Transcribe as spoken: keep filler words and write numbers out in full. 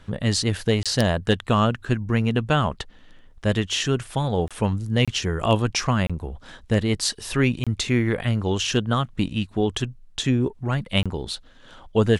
as if they said that God could bring it about, that it should follow from the nature of a triangle, that its three interior angles should not be equal to two right angles, or that